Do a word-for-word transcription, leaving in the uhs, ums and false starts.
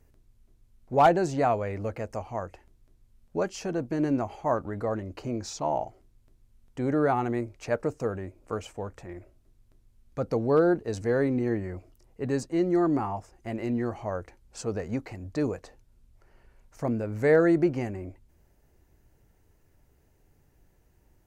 Why does Yahweh look at the heart? What should have been in the heart regarding King Saul? Deuteronomy chapter thirty, verse fourteen. But the word is very near you. It is in your mouth and in your heart, so that you can do it. From the very beginning,